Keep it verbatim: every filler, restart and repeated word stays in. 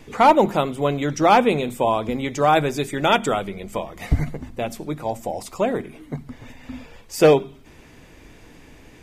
The problem comes when you're driving in fog and you drive as if you're not driving in fog. That's what we call false clarity. So